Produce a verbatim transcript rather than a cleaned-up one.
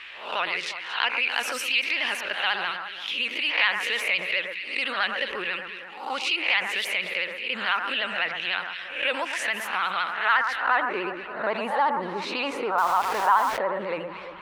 college ਅਤੇ associated ਹਸਪਤਾਲਾਂ, ਖੇਤਰੀ cancer centre Thiruvananthapuram, Cochin cancer centre Ernakulam ਵਰਗੀਆਂ ਪ੍ਰਮੁੱਖ ਸੰਸਥਾਵਾਂ ਰਾਜ ਭਰ ਦੇ ਮਰੀਜ਼ਾਂ ਨੂੰ ਵਿਸ਼ੇਸ਼ ਸੇਵਾਵਾਂ ਪ੍ਰਦਾਨ ਕਰਨ ਲਈ